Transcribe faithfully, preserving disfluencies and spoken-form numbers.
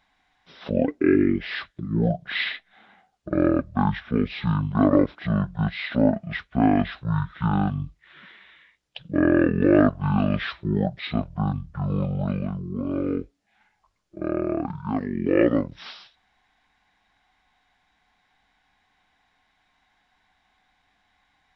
for all sports. Uh, baseball team got off to a good start this past weekend. Uh, a lot of the other sports have been doing really well. Uh, you got a lot of